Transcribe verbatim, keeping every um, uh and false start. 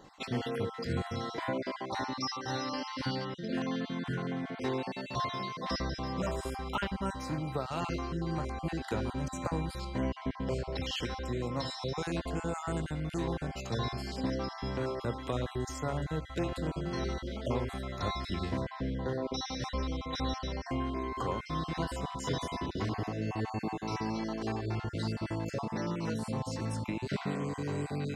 Noch einmal zu warten macht mir gar nichts aus. Ich schick dir noch heute einen Blumenstrauß. Dabei ist eine Bitte auf Papier. Komm, lass uns jetzt gehen. Komm, lass uns jetzt gehen.